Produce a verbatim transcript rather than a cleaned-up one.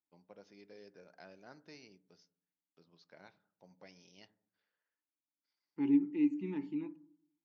son para seguir ade- adelante y pues, pues buscar compañía. Pero im- es que imagínate.